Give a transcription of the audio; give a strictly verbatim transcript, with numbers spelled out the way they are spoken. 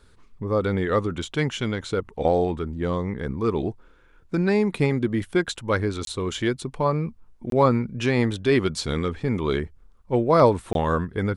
Without any other distinction except old and young and little, the name came to be fixed by his associates upon one James Davidson of Hindley, a wild farm in the